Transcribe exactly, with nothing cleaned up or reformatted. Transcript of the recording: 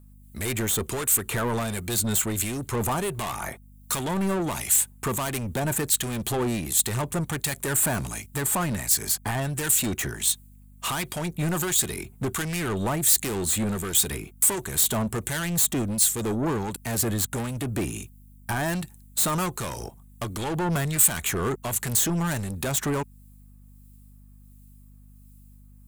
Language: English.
Major support for Carolina Business Review provided by Colonial Life, providing benefits to employees to help them protect their family, their finances, and their futures. High Point University, the premier life skills university, focused on preparing students for the world as it is going to be. And Sonoco, a global manufacturer of consumer and industrial